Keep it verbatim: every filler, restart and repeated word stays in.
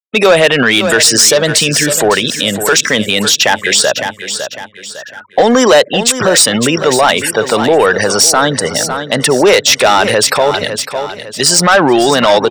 Let me go ahead and read verses seventeen through forty in First Corinthians chapter seven. Only let each person lead the life that the Lord has assigned to him, and to which God has called him. This is my rule in all the